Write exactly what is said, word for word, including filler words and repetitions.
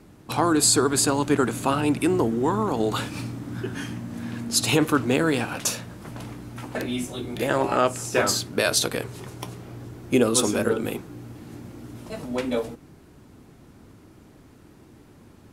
Hardest service elevator to find in the world. Stanford Marriott. Down, up, down. What's best? Okay. You know this one better than me. They have a window.